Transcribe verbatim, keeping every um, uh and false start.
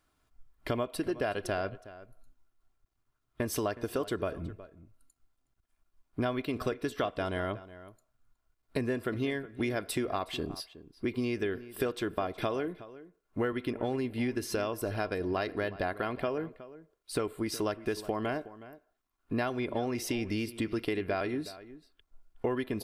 Come up to the Data tab and select the Filter button. Now we can click this drop-down arrow, and then from here we have two options. We can either filter by color, where we can only view the cells that have a light red background color. So if we select this format, now we only see these duplicated values, or we can